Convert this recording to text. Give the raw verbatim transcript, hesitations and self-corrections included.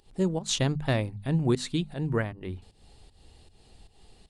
There was champagne and whiskey and brandy.